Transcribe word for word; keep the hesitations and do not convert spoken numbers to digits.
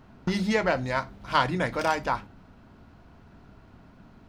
ที่เหี้ยแบบเนี้ยหาที่ไหนก็ได้จ้ะ